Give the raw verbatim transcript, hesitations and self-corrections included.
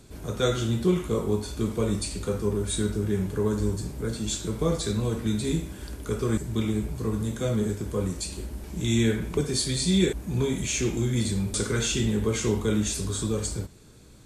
а также не только от той политики, которую все это время проводила Демократическая партия, но и от людей, которые были проводниками этой политики. И в этой связи мы еще увидим сокращение большого количества государственных